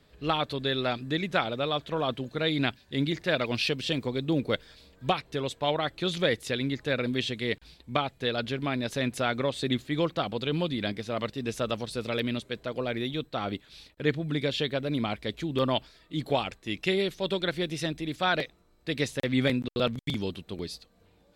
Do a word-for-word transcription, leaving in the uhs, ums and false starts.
lato del, dell'Italia, dall'altro lato Ucraina e Inghilterra, con Shevchenko che dunque batte lo spauracchio Svezia, l'Inghilterra invece che batte la Germania senza grosse difficoltà, potremmo dire, anche se la partita è stata forse tra le meno spettacolari degli ottavi. Repubblica Ceca, Danimarca chiudono i quarti. Che fotografia ti senti di fare, te che stai vivendo dal vivo tutto questo?